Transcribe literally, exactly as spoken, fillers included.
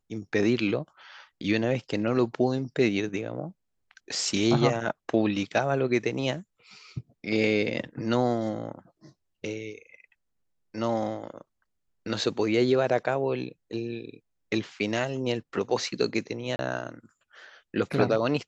impedirlo, y una vez que no lo pudo impedir, digamos, si Ajá. ella publicaba lo que tenía, eh, no, eh, no, no se podía llevar a cabo el, el- el final ni el propósito que tenían los Claro. protagonistas.